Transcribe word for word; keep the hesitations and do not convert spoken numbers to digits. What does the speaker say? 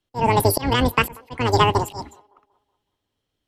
Pero donde se hicieron grandes pasos fue con la llegada de los griegos.